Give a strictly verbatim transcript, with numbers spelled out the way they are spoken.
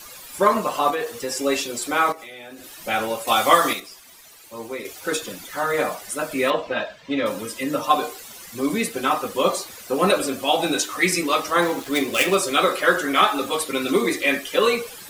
From The Hobbit, Desolation of Smaug, and Battle of Five Armies. Oh wait, Christian, Tauriel, is that the elf that, you know, was in the Hobbit movies but not the books? The one that was involved in this crazy love triangle between Legolas, another character not in the books but in the movies, and Killy?